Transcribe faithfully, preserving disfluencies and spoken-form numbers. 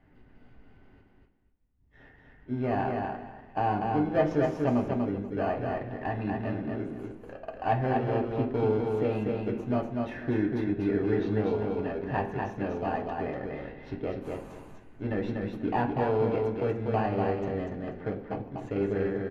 Yeah, um, that's just some of the things that I heard. I mean, and I heard a lot of people saying it's not not true to the original, you know, classic Snow White, where she gets, you know, she knows the apple gets poisoned by it, and then they put Saber